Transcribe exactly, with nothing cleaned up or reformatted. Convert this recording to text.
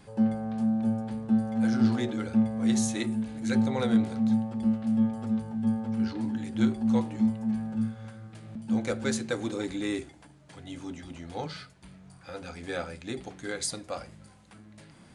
Là, je joue les deux, là. Vous voyez, c'est exactement la même note. Je joue les deux cordes du haut. Donc après, c'est à vous de régler au niveau du haut du manche, hein, d'arriver à régler pour qu'elle sonne pareil.